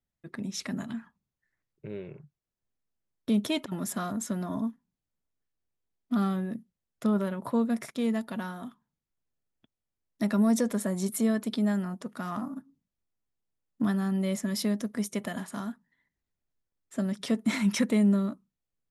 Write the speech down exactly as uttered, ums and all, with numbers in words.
力にしかならん。うん。で、ケイトもさ、その、まあ、どうだろう、工学系だから、なんかもうちょっとさ、実用的なのとか学んで、その習得してたらさ、その拠点、拠点の